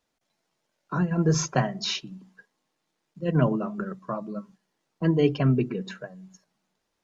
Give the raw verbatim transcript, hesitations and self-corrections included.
I understand sheep. They're no longer a problem, and they can be good friends.